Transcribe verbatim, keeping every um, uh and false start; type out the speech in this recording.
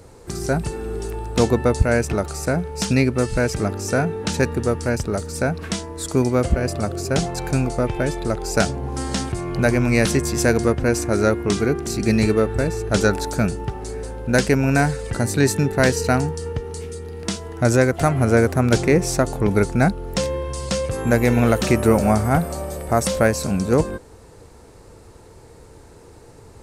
लाग्छ, तोको बा प्राइस लाग्छ, स्नेक बा प्राइस लाग्छ, सेटको बा प्राइस लाग्छ, स्कुको बा प्राइस लाग्छ, चिकनको बा प्राइस लाग्छ। दाके मंग यासी चिसाको बा प्राइस हजार खुलग्रुक, चिगनिको बा प्राइस हजार चिकन। दाके मंगना cancellation प्राइस रां हजार गथाम हजार गथाम दाके सा खुलग्रुकना। दाके मंग लकी ड्र वाहा फर्स्ट प्राइस उंजोक